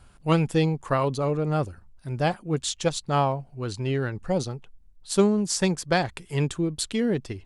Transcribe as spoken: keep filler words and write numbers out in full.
One thing crowds out another, and that which just now was near and present soon sinks back into obscurity.